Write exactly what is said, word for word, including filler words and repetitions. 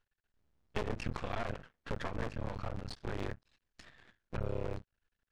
也挺可爱的，这长得也挺好看的，所以呃